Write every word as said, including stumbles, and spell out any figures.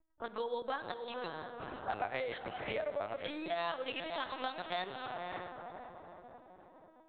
legowo banget nih mah. Anaknya ikhtiar banget. Iya, udah gitu cakep banget kan.